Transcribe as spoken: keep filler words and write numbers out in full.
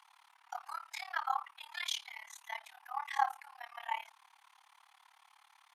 A good thing about English is that you don't have to memorize